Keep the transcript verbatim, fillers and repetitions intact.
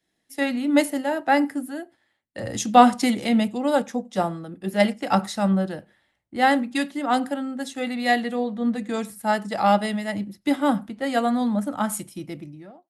Söyleyeyim, mesela ben kızı, eee, şu Bahçeliemek, oralar çok canlı, özellikle akşamları. Yani, bir götüreyim, Ankara'nın da şöyle bir yerleri olduğunu da görsün, sadece AVM'den ib bir hah, bir de yalan olmasın, Acity'yi de biliyor.